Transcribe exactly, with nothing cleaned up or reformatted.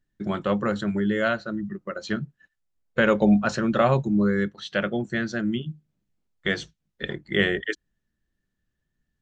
como en toda profesión, muy ligadas a mi preparación, pero como hacer un trabajo como de depositar confianza en mí, que es, eh, que